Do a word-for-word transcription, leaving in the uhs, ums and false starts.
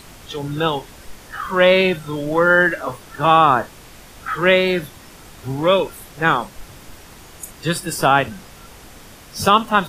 spiritual milk. Crave the Word of God. Crave growth. Now, just a side note. Sometimes